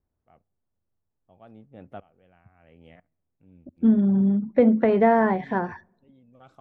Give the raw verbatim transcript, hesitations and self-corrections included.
แบบเราก็นิดเงินตลอดเวลาอะไรเงี้ยอืมอืมเป็นไปได้ค่ะได้ยินว่า